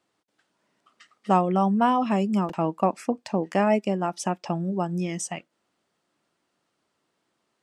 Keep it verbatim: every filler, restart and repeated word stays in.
流浪貓喺牛頭角福淘街嘅垃圾桶搵野食